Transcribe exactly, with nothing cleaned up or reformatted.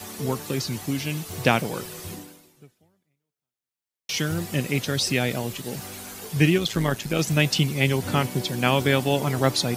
workplace inclusion dot org. S H R M and H R C I eligible. Videos from our two thousand nineteen annual conference are now available on our website